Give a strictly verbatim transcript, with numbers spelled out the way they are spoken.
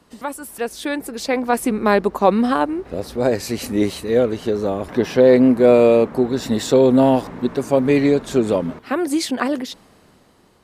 Was ist das schönste Geschenk, was Sie mal bekommen haben? Das weiß ich nicht, ehrlich gesagt. Geschenk äh, gucke ich nicht so nach, mit der Familie zusammen. Haben Sie schon alle Geschenke?